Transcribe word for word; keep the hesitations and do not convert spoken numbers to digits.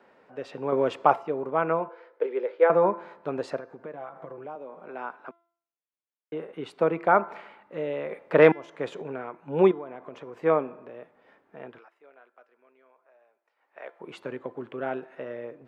de ese nuevo espacio urbano privilegiado, donde se recupera, por un lado, la, la histórica. Eh, creemos que es una muy buena consecución de, en relación al patrimonio eh, histórico-cultural eh,